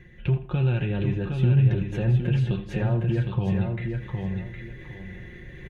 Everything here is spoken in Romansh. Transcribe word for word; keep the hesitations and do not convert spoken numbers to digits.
Tucca la realisaziun dil center social diaconic.